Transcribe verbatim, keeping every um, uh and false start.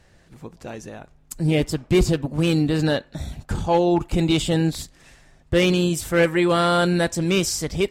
before the day's out. Yeah, it's a bitter wind, isn't it? Cold conditions, beanies for everyone. That's a miss. It hit